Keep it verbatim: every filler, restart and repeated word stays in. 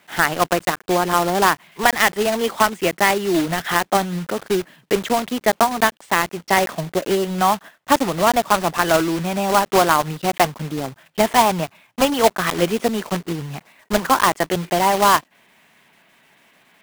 หายออกไปจากตัวเราแล้วล่ะมันอาจจะยังมีความเสียใจอยู่นะคะตอนก็คือเป็นช่วงที่จะต้องรักษาจิตใจของตัวเองเนาะถ้าสมมติว่าในความสัมพันธ์เรารู้แน่ๆว่าตัวเรามีแค่แฟนคนเดียวและแฟนเนี่ยไม่มีโอกาสเลยที่จะมีคนอื่นเนี่ยมันก็อาจจะเป็นไปได้ว่า